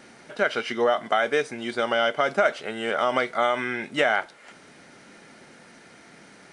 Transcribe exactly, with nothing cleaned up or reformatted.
Touch. I should go out and buy this and use it on my iPod Touch. And you, I'm like, um, yeah.